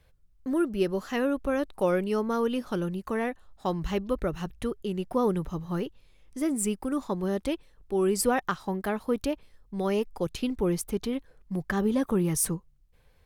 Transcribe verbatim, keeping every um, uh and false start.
মোৰ ব্যৱসায়ৰ ওপৰত কৰ নিয়মাৱলী সলনি কৰাৰ সম্ভাৱ্য প্ৰভাৱটো এনেকুৱা অনুভৱ হয় যেন যিকোনো সময়তে পৰি যোৱাৰ আশংকাৰ সৈতে মই এক কঠিন পৰিস্থিতিৰ মোকাবিলা কৰি আছোঁ।